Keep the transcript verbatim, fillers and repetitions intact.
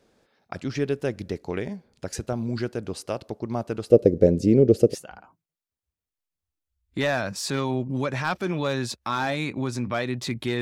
Ať už jedete kdekoliv, tak se tam můžete dostat, pokud máte dostatek benzínu, dostatek... Yeah, so what happened was I was invited to give